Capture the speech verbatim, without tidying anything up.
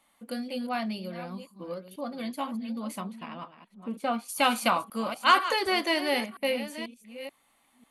跟另外那个人合作，那个人叫什么名字我想不起来了，就叫叫小哥啊，对对对对，费玉清。